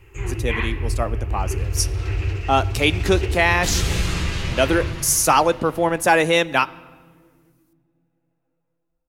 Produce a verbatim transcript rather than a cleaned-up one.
Positivity. We'll start with the positives. Uh, Caden Cook Cash, another solid performance out of him. Not